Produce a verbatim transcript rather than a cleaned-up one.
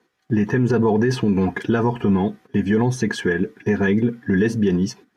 Les thèmes abordés sont donc l'avortement, les violences sexuelles, les règles, le lesbianisme...